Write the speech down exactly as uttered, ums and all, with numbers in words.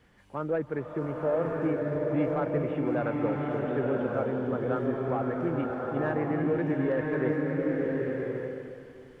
Quando hai pressioni forti devi farteli scivolare addosso se vuoi giocare in una grande squadra, quindi in aree di rigore devi essere